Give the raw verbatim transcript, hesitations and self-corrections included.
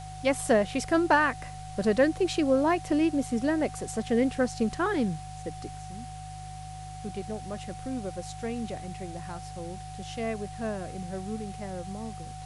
Yes, sir, she's come back, but I don't think she will like to leave Missus Lennox at such an interesting time, said Dixon, who did not much approve of a stranger entering the household to share with her in her ruling care of Margaret.